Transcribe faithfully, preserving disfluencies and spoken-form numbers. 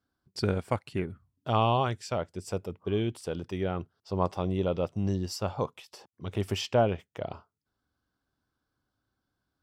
Ett, fuck you. Ja, exakt. Ett sätt att bre ut sig lite grann som att han gillade att nysa högt. Man kan ju förstärka